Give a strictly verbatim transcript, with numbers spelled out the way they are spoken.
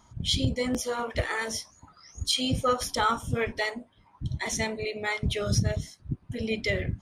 She then served as Chief of Staff for then Assemblyman Joseph Pillitter.